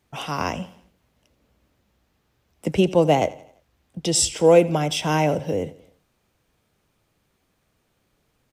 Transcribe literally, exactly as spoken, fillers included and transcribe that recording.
high. The people that destroyed my childhood